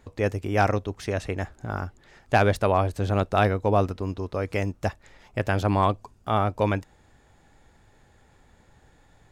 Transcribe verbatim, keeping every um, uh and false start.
Tietenkin jarrutuksia siinä täydestä vauhdista sanoi, että aika kovalta tuntuu toi kenttä. Ja tämän samaa kommentti.